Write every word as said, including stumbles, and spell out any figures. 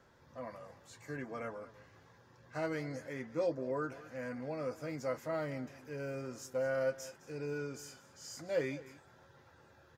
I don't know, security, whatever, having a billboard, and one of the things I find is that it is snake